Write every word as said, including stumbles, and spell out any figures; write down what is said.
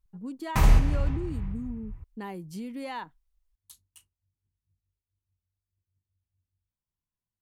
Àbújá ni olú ìlú Nàìjíríà.